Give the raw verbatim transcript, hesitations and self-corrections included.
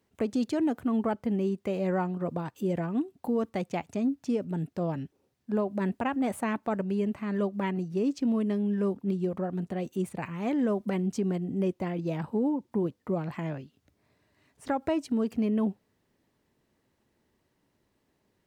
ប្រជាជននៅក្នុងរដ្ឋធានីតេហេរ៉ង់របស់អ៊ីរ៉ង់គួរតែចាកចេញជាបន្ទាន់លោកបានប្រាប់អ្នកសារព័ត៌មានថាលោកបាននិយាយជាមួយនឹងលោកនាយករដ្ឋមន្ត្រីអ៊ីស្រាអែលលោក Benjamin Netanyahu រួចរាល់ហើយស្របពេលជាមួយគ្នានោះ